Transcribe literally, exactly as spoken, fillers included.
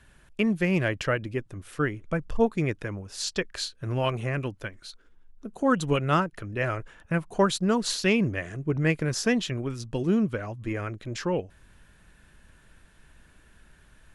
In vain I tried to get them free by poking at them with sticks and long-handled things. The cords would not come down, and of course no sane man would make an ascension with his balloon valve beyond control.